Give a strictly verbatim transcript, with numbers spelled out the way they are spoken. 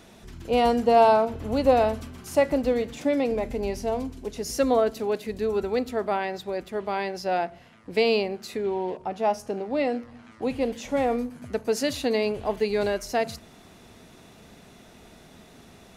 And uh, with a secondary trimming mechanism, which is similar to what you do with the wind turbines, where turbines are vane to adjust in the wind, we can trim the positioning of the unit such